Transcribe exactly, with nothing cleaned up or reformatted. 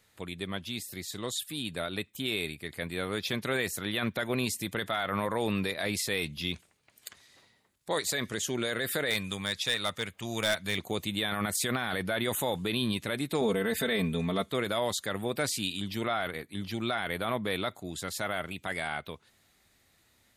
Napoli, De Magistris lo sfida, Lettieri, che è il candidato del centrodestra, gli antagonisti preparano ronde ai seggi. Poi, sempre sul referendum, c'è l'apertura del Quotidiano Nazionale. Dario Fo, Benigni traditore, referendum, l'attore da Oscar vota sì, il giullare, il giullare da Nobel accusa sarà ripagato.